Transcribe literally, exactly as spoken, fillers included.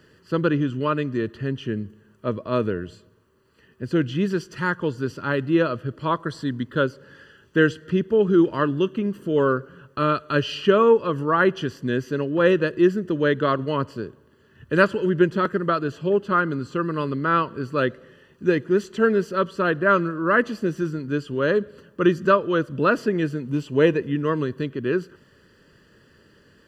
somebody who's wanting the attention of others. And so Jesus tackles this idea of hypocrisy because there's people who are looking for a, a show of righteousness in a way that isn't the way God wants it. And that's what we've been talking about this whole time in the Sermon on the Mount, is like, like let's turn this upside down. Righteousness isn't this way, but he's dealt with blessing isn't this way that you normally think it is.